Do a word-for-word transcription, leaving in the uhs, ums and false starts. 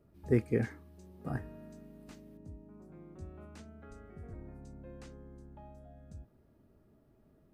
Take care. Bye.